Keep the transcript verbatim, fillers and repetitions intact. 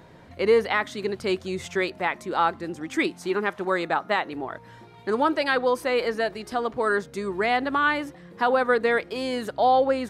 it is actually going to take you straight back to Ogden's Retreat, so you don't have to worry about that anymore. And the one thing I will say is that the teleporters do randomize. However, there is always